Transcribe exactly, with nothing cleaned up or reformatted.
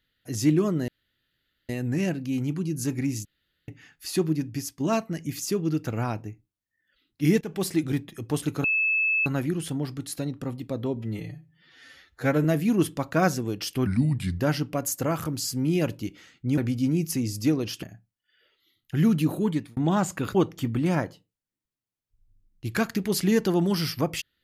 зеленой энергии, не будет загрязнения, все будет бесплатно и все будут рады. И это после, говорит, после коронавируса, может быть, станет правдеподобнее. Коронавирус показывает, что люди даже под страхом смерти не объединиться и сделать что-то. Люди ходят в масках, фотки, блядь. И как ты после этого можешь вообще